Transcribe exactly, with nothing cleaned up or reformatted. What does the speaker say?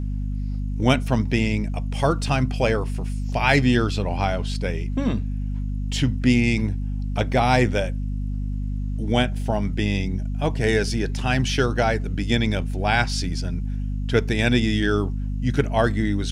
went from being a part-time player for five years at Ohio State hmm. to being a guy that went from being, okay, is he a timeshare guy at the beginning of last season to at the end of the year, you could argue he was